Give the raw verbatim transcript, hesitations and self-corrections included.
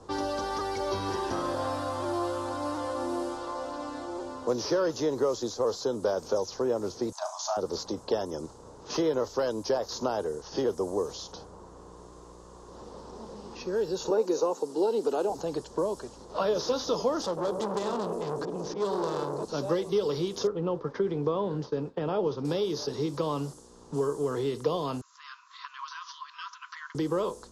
When Sherry Giangrossi's horse Sinbad fell three hundred feet down the side of a steep canyon, she and her friend Jack Snyder feared the worst. Sherry, this leg is awful bloody, but I don't think it's broken. I assessed the horse. I rubbed him down and, and couldn't feel uh, a great deal of heat, certainly no protruding bones, and, and I was amazed that he'd gone where, where he had gone, and, and there was absolutely nothing appeared to be broke.